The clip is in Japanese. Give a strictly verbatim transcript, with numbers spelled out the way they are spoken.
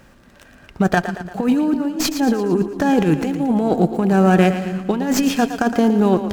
また、雇用の維持などを訴えるデモも行われ、同じ百貨店の